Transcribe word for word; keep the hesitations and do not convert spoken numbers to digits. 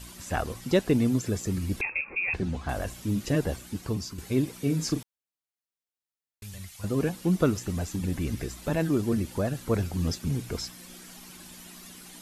Ya tenemos las semillas remojadas, hinchadas y con su gel en su en la licuadora junto a los demás ingredientes para luego licuar por algunos minutos.